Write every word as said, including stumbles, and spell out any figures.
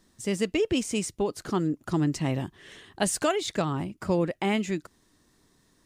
There's a B B C sports con- commentator, a Scottish guy called Andrew